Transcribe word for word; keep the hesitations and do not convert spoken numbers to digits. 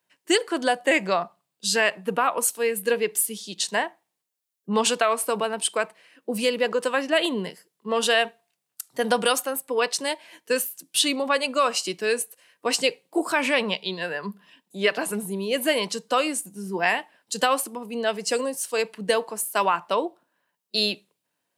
tylko dlatego, że dba o swoje zdrowie psychiczne, może ta osoba na przykład uwielbia gotować dla innych. Może ten dobrostan społeczny to jest przyjmowanie gości, to jest właśnie kucharzenie innym i razem z nimi jedzenie. Czy to jest złe? Czy ta osoba powinna wyciągnąć swoje pudełko z sałatą i